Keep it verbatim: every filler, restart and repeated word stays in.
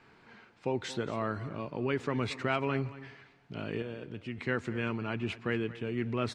folks that are uh, away from us traveling, uh, that you'd care for them. And I just pray that uh, you'd bless